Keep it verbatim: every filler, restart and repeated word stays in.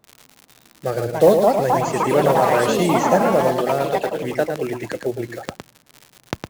Malgrat tot, la iniciativa no va reeixir i Serra va abandonar l'activitat política pública.